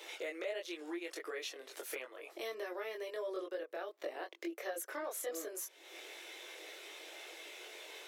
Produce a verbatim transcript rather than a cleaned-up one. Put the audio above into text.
and managing reintegration into the family. And, uh, Ryan, they know a little bit about that because Colonel Simpson's... Mm.